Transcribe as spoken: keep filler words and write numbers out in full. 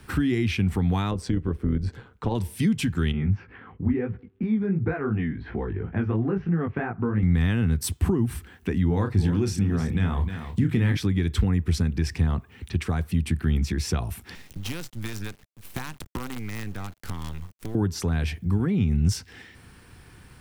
creation from Wild Superfoods called Future Greens, we have even better news for you. As a listener of Fat Burning Man, and it's proof that you are because you're listening right now, you can actually get a twenty percent discount to try Future Greens yourself. Just visit fatburningman.com forward slash greens